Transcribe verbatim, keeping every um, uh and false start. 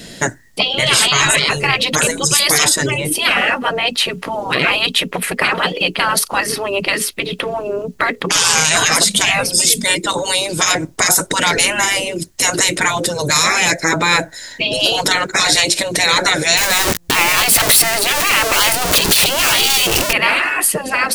Sim, Eles aí eu fazem, acredito que fazem um tudo isso splash ali. influenciava, né? Tipo, aí, tipo, ficava ali aquelas coisas ruins, aqueles espíritos ruins perturbando Ah, eu acho que o mesmo. espírito ruim vai, passa por ali, né? E tenta ir pra outro lugar e acaba Sim. encontrando com a gente que não tem nada a ver, né? É, aí você precisa de ver, mas o que tinha aí, graças a